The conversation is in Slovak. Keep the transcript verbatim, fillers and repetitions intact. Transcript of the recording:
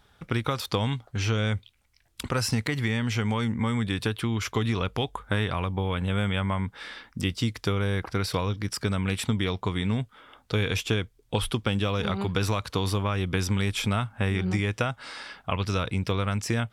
príklad v tom, že presne keď viem, že môj, môjmu dieťaťu škodí lepok, hej, alebo neviem, ja mám deti, ktoré, ktoré sú alergické na mliečnú bielkovinu, to je ešte o stupeň ďalej mm-hmm. ako bezlaktózová je bezmliečna, hej, mm-hmm. dieta, alebo teda intolerancia.